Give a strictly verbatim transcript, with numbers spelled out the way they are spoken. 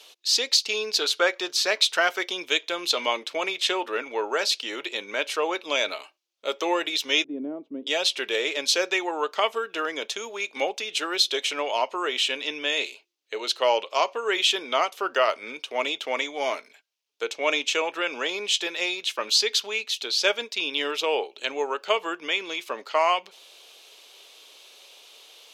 sixteen suspected sex trafficking victims among twenty children were rescued in Metro Atlanta. Authorities made the announcement yesterday and said they were recovered during a two-week multi-jurisdictional operation in May. It was called Operation Not Forgotten twenty twenty-one. The twenty children ranged in age from six weeks to seventeen years old and were recovered mainly from Cobb,